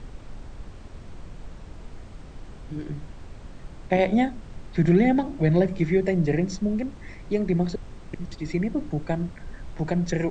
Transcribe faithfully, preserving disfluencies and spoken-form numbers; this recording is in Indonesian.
Mm-mm. Kayaknya judulnya emang When Life Give You Tangerines, mungkin yang dimaksud di sini tuh bukan bukan jeruk